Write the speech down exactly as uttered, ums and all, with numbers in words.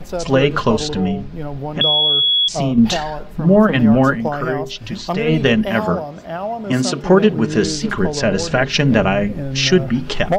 Lay close to me, you know, one dollar seemed from, more from and more encouraged to stay than ever, and supported with a secret satisfaction that I should be kept.